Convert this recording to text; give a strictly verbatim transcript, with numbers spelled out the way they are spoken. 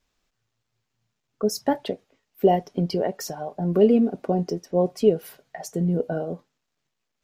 Gospatric fled into exile and William appointed Waltheof as the new earl.